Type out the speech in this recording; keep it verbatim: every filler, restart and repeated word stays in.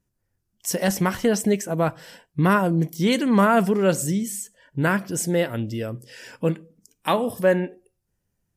zuerst macht dir das nichts, aber mal, mit jedem Mal, wo du das siehst, nagt es mehr an dir. Und auch wenn